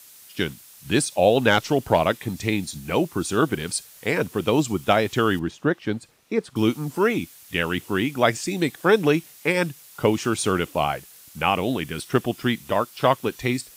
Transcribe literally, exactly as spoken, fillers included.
This all-natural product contains no preservatives, and for those with dietary restrictions, it's gluten-free, dairy-free, glycemic-friendly, and kosher certified. Not only does Triple Treat dark chocolate taste